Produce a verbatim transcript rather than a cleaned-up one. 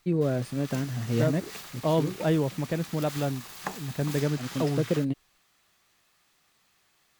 ايوه سمعت عنها، هي ده هناك اه مكسور. ايوه، في مكان اسمه لابلاند. المكان ده جامد انا كنت قوي. فاكر ان